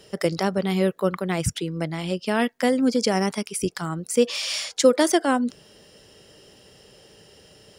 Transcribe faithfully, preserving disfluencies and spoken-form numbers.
घंटा बना है और कौन कौन आइसक्रीम बना है। यार कल मुझे जाना था किसी काम से, छोटा सा काम